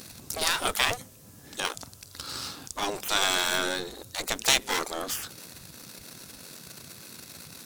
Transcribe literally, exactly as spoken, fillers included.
Ja, oké. Okay. Ja. Want uh, ik heb daypartners.